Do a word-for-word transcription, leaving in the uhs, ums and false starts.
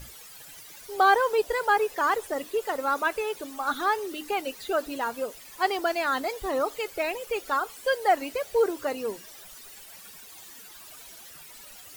મારો મિત્ર મારી કાર સરખી કરવા માટે એક મહાન મિકેનિક શોધી લાવ્યો અને મને આનંદ થયો કે તેણે તે કામ સુંદર રીતે પૂરું કર્યું.